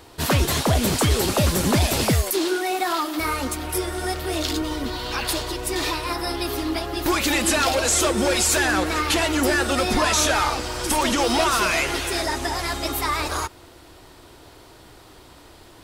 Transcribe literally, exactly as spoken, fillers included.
Breaking it down with a subway sound. Can you handle the pressure for your mind?